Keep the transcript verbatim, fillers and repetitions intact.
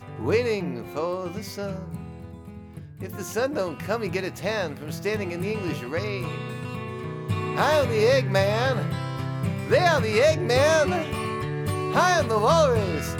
waiting for the sun. If the sun don't come, you get a tan from standing in the English rain. High on the Eggman, there on the Eggman, high on the walrus,